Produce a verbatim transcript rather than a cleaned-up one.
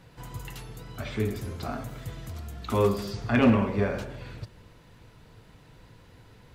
I feel it's the time. Because, I don't know, yeah.